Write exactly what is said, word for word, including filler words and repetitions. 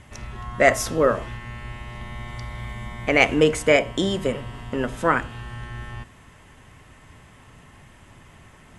that swirl, and that makes that even in the front.